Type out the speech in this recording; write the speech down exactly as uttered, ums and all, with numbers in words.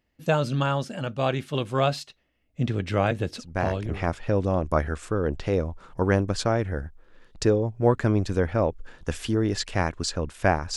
thousand miles and a body full of rust into a drive that's back all your... and half held on by her fur and tail or ran beside her, till, more coming to their help, the furious cat was held fast